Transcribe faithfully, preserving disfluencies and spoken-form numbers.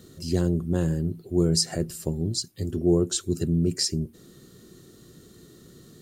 The young man wears headphones and works with a mixing